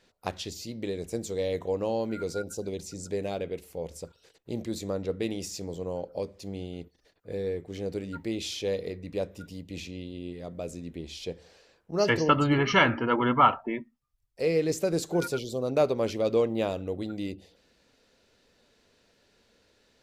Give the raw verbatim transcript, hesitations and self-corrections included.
accessibile, nel senso che è economico, senza doversi svenare per forza. In più si mangia benissimo, sono ottimi eh, cucinatori di pesce e di piatti tipici a base di pesce. Un Sei altro stato di consiglio. recente da quelle parti? E l'estate scorsa ci sono andato, ma ci vado ogni anno, quindi